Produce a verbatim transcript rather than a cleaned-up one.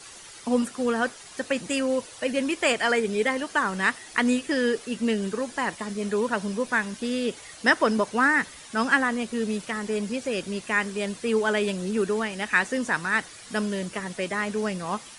โฮมสคูลแล้วจะไปติวไปเรียนพิเศษอะไรอย่างนี้ได้หรือเปล่านะอันนี้คืออีกหนึ่งรูปแบบการเรียนรู้ค่ะคุณผู้ฟังที่แม่ฝนบอกว่าน้องอารันเนี่ยคือมีการเรียนพิเศษมีการเรียนติวอะไรอย่างนี้อยู่ด้วยนะคะซึ่งสามารถดำเนินการไปได้ด้วยเนาะ